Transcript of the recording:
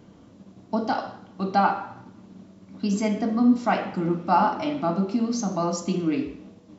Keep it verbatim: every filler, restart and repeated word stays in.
Otak Otak Chrysanthemum Fried Garoupa and Barbecue Sambal Sting Ray